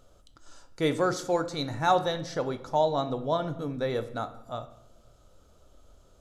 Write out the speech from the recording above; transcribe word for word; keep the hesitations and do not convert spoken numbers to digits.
Okay, verse fourteen, how then shall we call on the one whom they have not... Uh,